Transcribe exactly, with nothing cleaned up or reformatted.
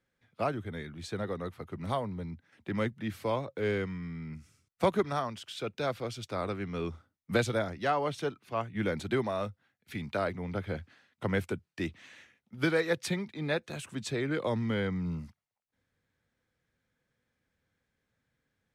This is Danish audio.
radiokanal. Vi sender godt nok fra København, men det må ikke blive for, øhm, for københavnsk, så derfor så starter vi med, hvad så der? Jeg er jo også selv fra Jylland, så det er jo meget fint. Der er ikke nogen, der kan komme efter det. Ved du hvad, jeg tænkte i nat, der skulle vi tale om... Øhm,